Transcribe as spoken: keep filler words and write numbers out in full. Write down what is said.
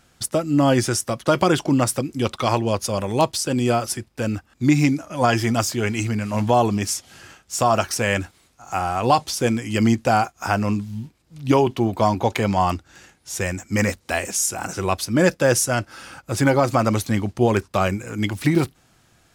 naisesta tai pariskunnasta, jotka haluavat saada lapsen ja sitten mihinlaisiin asioihin ihminen on valmis saadakseen ää, lapsen ja mitä hän on joutuukaan kokemaan sen menettäessään, sen lapsen menettäessään. Siinä kanssa vähän tämmöistä niinku puolittain niinku flirt